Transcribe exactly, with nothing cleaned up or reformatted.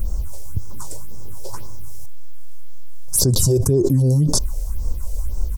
Ce qui était unique